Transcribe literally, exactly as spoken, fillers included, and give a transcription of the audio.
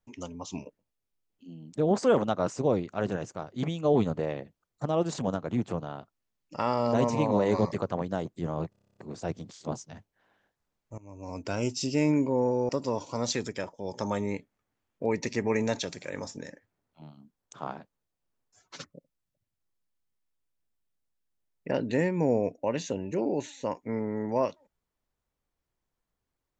なりますもん。うん、で、オーストラリアもなんかすごい、あれじゃないですか、移民が多いので、必ずしもなんか流暢な、第一言語が英語っていう方もいないっていうのは、最近聞きますね。まあまあまあ、第一言語だと話してるときは、こう、たまに置いてけぼりになっちゃうときありますね。うん。はい。いや、でも、あれですよね、りょうさんは、